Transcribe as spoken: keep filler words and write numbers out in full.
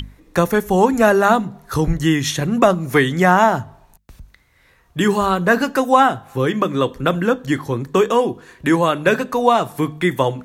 Cà phê phố Nha Lam không gì sánh bằng vị nha. Điều hòa Nagakawa với màng lọc năm lớp diệt khuẩn tối ưu. Điều hòa Nagakawa vượt kỳ vọng